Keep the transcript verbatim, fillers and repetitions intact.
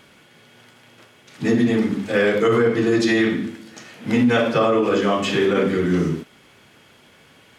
ne bileyim e, övebileceğim, minnettar olacağım şeyler görüyorum.